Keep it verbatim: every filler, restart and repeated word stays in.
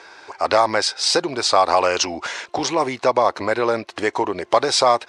Adámes sedmdesát haléřů, kuřlavý tabák Medelent dvě koruny padesát,